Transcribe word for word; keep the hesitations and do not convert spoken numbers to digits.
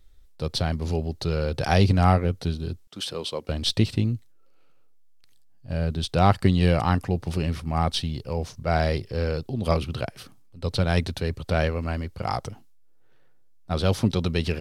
Dat zijn bijvoorbeeld uh, de eigenaren. Het, het toestel staat bij een stichting. Uh, dus daar kun je aankloppen voor informatie of bij uh, het onderhoudsbedrijf. Dat zijn eigenlijk de twee partijen waar wij mee praten. Nou, zelf vond ik dat een beetje